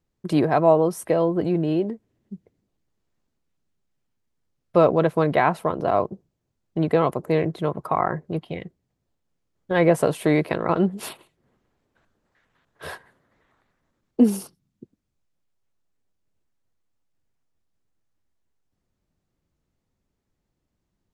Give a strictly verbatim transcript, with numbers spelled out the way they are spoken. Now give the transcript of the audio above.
Do you have all those skills that you need? But what if when gas runs out and you don't have a cleaner, you don't have a car? You can't. I guess that's true. You can run.